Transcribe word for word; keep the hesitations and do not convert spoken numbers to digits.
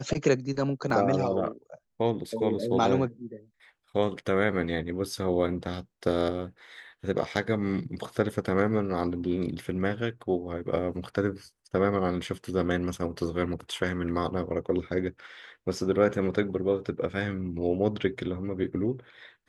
فكرة جديدة ممكن لا أعملها، لا لا، أو خالص أو خالص أو معلومة والله. جديدة يعني. خالص تماما يعني. بص، هو انت هت هتبقى حاجة م- مختلفة تماما عن اللي في دماغك، وهيبقى مختلف تماما عن اللي شفته زمان مثلا وانت صغير ما كنتش فاهم المعنى ولا كل حاجة. بس دلوقتي لما تكبر بقى وتبقى فاهم ومدرك اللي هما بيقولوه،